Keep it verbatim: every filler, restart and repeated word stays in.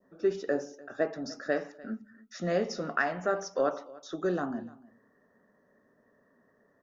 ermöglicht es Rettungskräften, schnell zum Einsatzort zu gelangen.